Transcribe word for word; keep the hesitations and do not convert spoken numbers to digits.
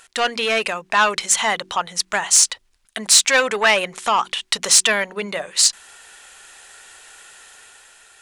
Don Diego bowed his head upon his breast, and strode away in thought to the stern windows.